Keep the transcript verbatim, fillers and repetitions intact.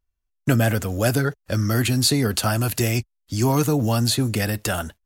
No matter the weather, emergency, or time of day, you're the ones who get it done.